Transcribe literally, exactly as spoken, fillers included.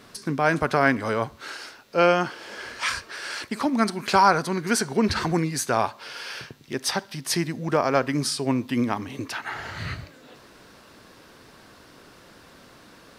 in beiden Parteien, ja, ja, äh, die kommen ganz gut klar, so eine gewisse Grundharmonie ist da. Jetzt hat die C D U da allerdings so ein Ding am Hintern.